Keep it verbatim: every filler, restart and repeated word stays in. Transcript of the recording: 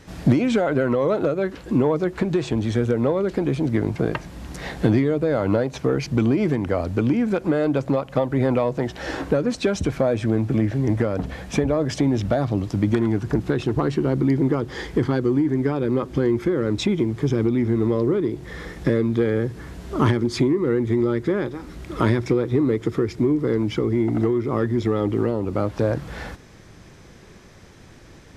These are, there are no other, no other conditions. He says there are no other conditions given for this. And here they are, ninth verse, believe in God. Believe that man doth not comprehend all things. Now this justifies you in believing in God. Saint Augustine is baffled at the beginning of the confession. Why should I believe in God? If I believe in God, I'm not playing fair. I'm cheating because I believe in him already. And uh, I haven't seen him or anything like that. I have to let him make the first move, and so he goes, argues around and around about that.